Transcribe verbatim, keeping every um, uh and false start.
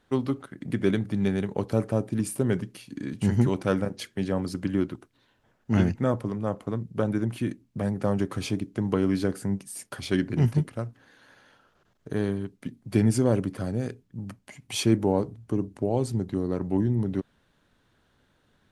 Yorulduk, gidelim dinlenelim. Otel tatili istemedik. E, Hı Çünkü hı. otelden çıkmayacağımızı biliyorduk. Evet. Dedik ne yapalım ne yapalım. Ben dedim ki ben daha önce Kaş'a gittim, bayılacaksın. Kaş'a Hı gidelim hı. tekrar. E, bir- denizi var bir tane. Bir şey boğaz, böyle boğaz mı diyorlar, boyun mu diyorlar.